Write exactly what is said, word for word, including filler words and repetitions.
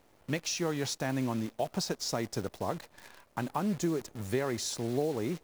Make sure you're standing on the opposite side to the plug and undo it very slowly